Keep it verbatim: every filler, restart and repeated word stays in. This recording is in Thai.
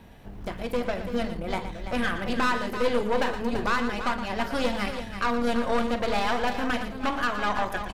อยากให้เจ๊ไปเพื่อนอย่างนี้แหละไปหามาที่บ้านเลยจะได้รู้ว่าแบบมึงอยู่บ้านไหมตอนนี้แล้วคือยังไงเอาเงินโอนกันไปแล้วแล้วทำไมต้องเอาเราออกจาก